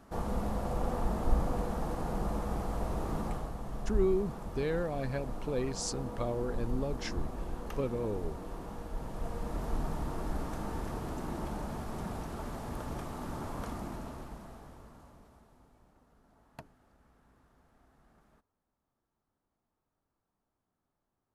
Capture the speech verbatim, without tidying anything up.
True, there I had place and power and luxury, but oh,